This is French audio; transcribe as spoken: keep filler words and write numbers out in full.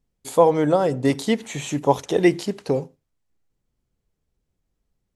Formule un et d'équipe, tu supportes quelle équipe, toi?